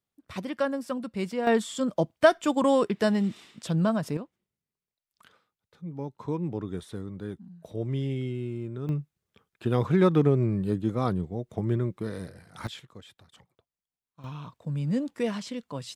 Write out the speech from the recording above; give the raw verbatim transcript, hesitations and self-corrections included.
받을 가능성도 배제할 순 없다 쪽으로 일단은 전망하세요? 뭐 그건 모르겠어요. 근데 음. 고민은 그냥 흘려들은 얘기가 아니고 고민은 꽤 하실 것이다 정도. 아, 고민은 꽤 하실 것이다.